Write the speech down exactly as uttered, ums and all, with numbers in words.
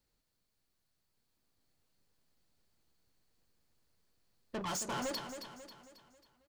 Der Masterarbeit?